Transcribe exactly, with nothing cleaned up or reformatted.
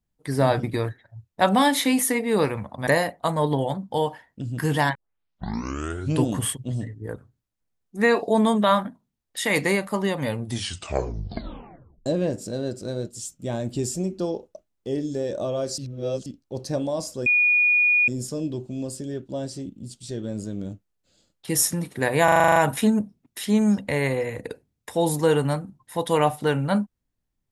Hı Güzel bir hı. göl. Ya ben şeyi seviyorum. Ve analoğun o Hı hı. gren Hı dokusunu hı. seviyorum. Ve onu ben şeyde yakalayamıyorum dijital. Evet, evet, evet. Yani kesinlikle o elle, araçla, o temasla, insanın dokunmasıyla yapılan şey hiçbir şeye benzemiyor. Kesinlikle. Ya film film e, pozlarının, fotoğraflarının